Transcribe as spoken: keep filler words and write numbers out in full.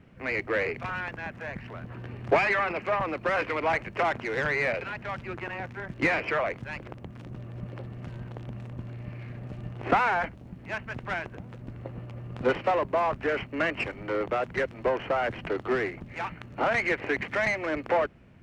A grade. Fine, that's excellent. While you're on the phone, the president would like to talk to you. Here he is. Can I talk to you again after? Yeah, surely. Thank you. Sir? Yes, Mister President. This fellow Bob just mentioned about getting both sides to agree. Yeah. I think it's extremely important